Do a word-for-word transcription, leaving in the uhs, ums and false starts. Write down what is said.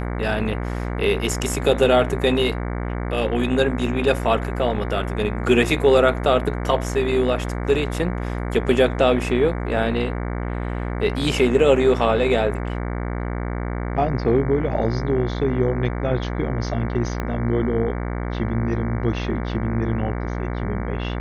Yani, eee, eskisi kadar artık, hani, aaa, oyunların birbiriyle farkı kalmadı artık. Hani, grafik olarak da artık top seviyeye ulaştıkları için yapacak daha bir şey yok. Yani, eee, iyi şeyleri arıyor hâle geldik. Yani, tabii, böyle, az da olsa iyi örnekler çıkıyor ama sanki eskiden, böyle, o iki binlerin başı, iki binlerin ortası, iki bin beş